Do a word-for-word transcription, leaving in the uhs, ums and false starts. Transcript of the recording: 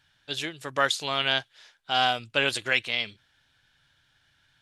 I was rooting for Barcelona, um, but it was a great game.